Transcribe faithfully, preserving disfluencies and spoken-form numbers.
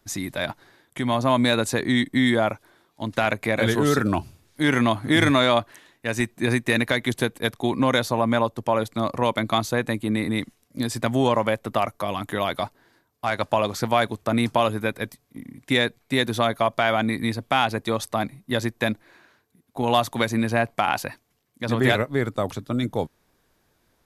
siitä. Ja kyllä mä oon samaa mieltä, että se y, YR on tärkeä resurssi. Eli Yrno. Yrno, Yrno mm. joo. Ja sitten ja sit ennen kaikki just, että et kun Norjassa ollaan melottu paljon no, Roopen kanssa etenkin, niin, niin sitä vuorovettä tarkkaillaan kyllä aika, aika paljon, koska se vaikuttaa niin paljon, että et tie, tietyssä aikaa päivään niin, niin sä pääset jostain ja sitten kun on laskuvesi, niin sä et pääse. Ja, ja vir, virtaukset on niin kovia.